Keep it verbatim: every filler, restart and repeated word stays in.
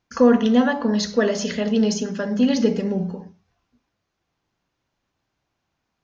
Coordinada con escuelas y jardines infantiles de Temuco.